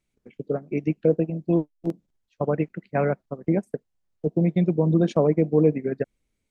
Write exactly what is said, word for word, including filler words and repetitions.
সুতরাং এই দিকটাতে কিন্তু সবারই একটু খেয়াল রাখতে হবে, ঠিক আছে? তো তুমি কিন্তু বন্ধুদের সবাইকে বলে দিবে